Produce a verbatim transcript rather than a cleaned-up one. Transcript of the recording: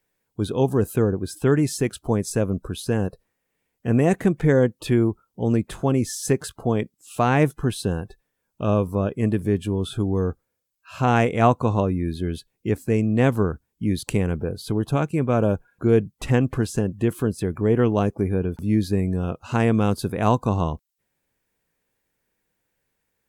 was over a third. It was thirty-six point seven percent. And that compared to only twenty-six point five percent of uh, individuals who were high alcohol users if they never used cannabis. So we're talking about a good ten percent difference there, greater likelihood of using uh, high amounts of alcohol.